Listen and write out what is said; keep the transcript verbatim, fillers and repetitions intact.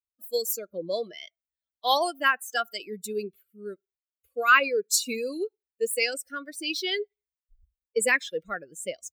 a full circle moment. All of that stuff that you're doing pr- prior to the sales conversation is actually part of the sales